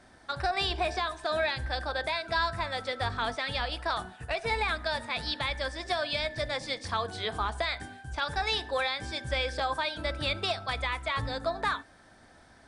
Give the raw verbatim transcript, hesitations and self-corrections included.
巧克力配上松软可口的蛋糕，看了真的好想咬一口，而且两个才一百九十九元，真的是超值划算。巧克力果然是最受欢迎的甜点，外加价格公道。